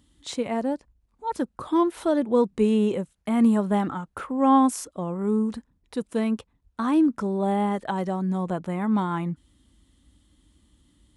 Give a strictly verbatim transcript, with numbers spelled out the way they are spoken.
she added. "What a comfort it will be if any of them are cross or rude, to think, I'm glad I don't know that they're mine."